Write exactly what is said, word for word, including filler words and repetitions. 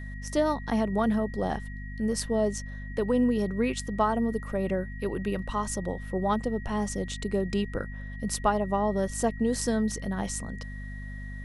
Still, I had one hope left, and this was that when we had reached the bottom of the crater, it would be impossible, for want of a passage, to go deeper, in spite of all the Saknussums in Iceland.